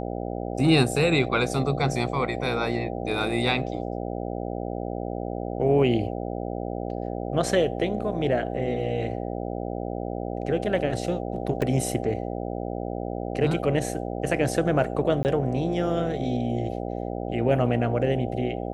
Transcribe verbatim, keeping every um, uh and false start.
Sí, en serio, ¿cuáles son tus canciones favoritas de Daddy, de Daddy Yankee? Uy, no sé, tengo, mira, eh, creo que la canción Tu Príncipe. Creo que con Mm, esa, esa canción me marcó cuando era un niño y, y bueno, me enamoré de mi, pri-